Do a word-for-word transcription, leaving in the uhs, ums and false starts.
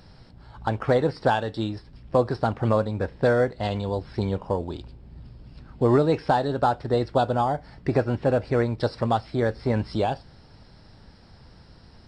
on creative strategies focused on promoting the third annual Senior Corps Week. We're really excited about today's webinar because instead of hearing just from us here at C N C S,